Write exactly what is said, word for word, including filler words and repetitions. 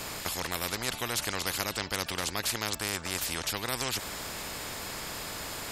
La jornada de miércoles que nos dejará temperaturas máximas de dieciocho grados.